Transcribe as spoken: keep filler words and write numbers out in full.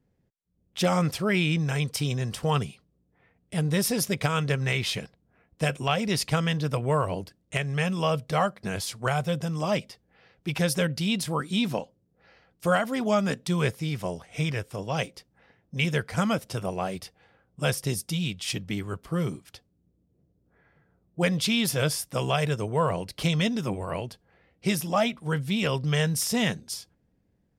John three, nineteen and twenty. And this is the condemnation, that light is come into the world, and men love darkness rather than light, because their deeds were evil. For every one that doeth evil hateth the light, neither cometh to the light, lest his deeds should be reproved. When Jesus, the light of the world, came into the world, his light revealed men's sins.